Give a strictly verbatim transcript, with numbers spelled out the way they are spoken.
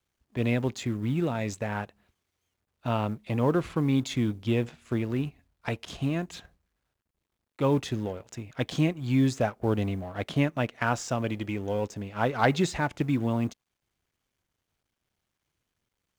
been able to realize that um, in order for me to give freely, I can't go to loyalty. I can't use that word anymore. I can't like ask somebody to be loyal to me. I, I just have to be willing to